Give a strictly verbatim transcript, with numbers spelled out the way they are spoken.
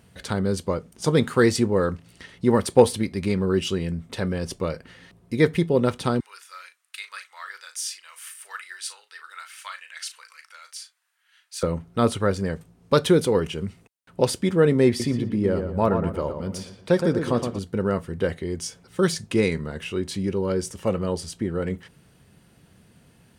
time is, but something crazy where you weren't supposed to beat the game originally in ten minutes, but you give people enough time with a game like Mario that's, you know, forty years old, they were going to find an exploit like that. So, not surprising there. But to its origin, while speedrunning may seem to be a modern, modern development, development technically the concept has been around for decades. The first game, actually, to utilize the fundamentals of speedrunning